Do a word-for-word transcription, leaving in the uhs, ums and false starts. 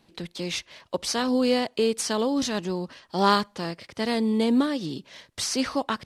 totiž obsahuje i celou řadu látek, které nemají psychoaktivní